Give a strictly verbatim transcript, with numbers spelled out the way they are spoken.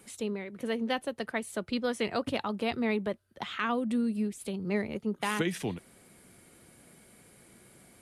stay married? Because I think that's at the crisis. So people are saying, okay, I'll get married, but how do you stay married? I think that faithfulness.